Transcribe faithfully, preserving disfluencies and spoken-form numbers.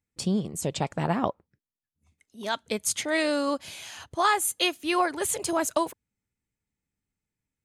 teens. So check that out. Yep, it's true. Plus, if you are listening to us over